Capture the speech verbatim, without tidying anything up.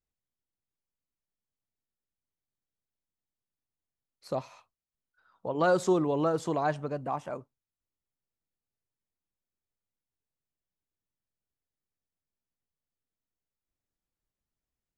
صح. والله اصول، والله اصول، عاش بجد، عاش قوي.